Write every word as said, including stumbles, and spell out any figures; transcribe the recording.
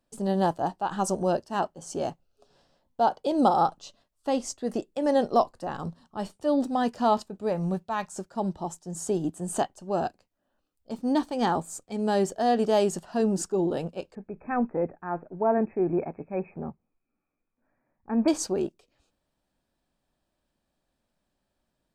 reason or another, that hasn't worked out this year. But in March, faced with the imminent lockdown, I filled my car to the brim with bags of compost and seeds and set to work. If nothing else, in those early days of homeschooling, it could be counted as well and truly educational. And this week,